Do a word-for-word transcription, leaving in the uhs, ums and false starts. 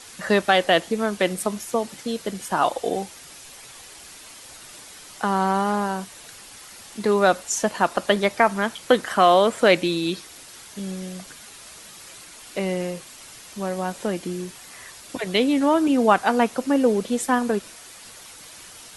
เคยไปแต่ที่มันเป็นส้มๆที่เป็นเสาอ่าดูแบบสถาปัตยกรรมนะตึกเขาสวยดีอืมเออวัดวัดสวยดีเหมือนได้ยินว่ามีวัดอะไรก็ไม่รู้ที่สร้างโดย